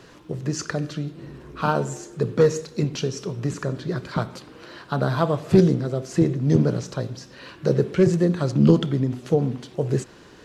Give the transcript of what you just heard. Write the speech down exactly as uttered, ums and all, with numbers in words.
of this country has the best interest of this country at heart. And I have a feeling, as I've said numerous times, that the president has not been informed of this.